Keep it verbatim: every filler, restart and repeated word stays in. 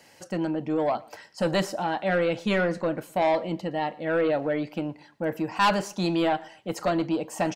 in the medulla. So this uh, area here is going to fall into that area where you can, where if you have ischemia, it's going to be eccentric.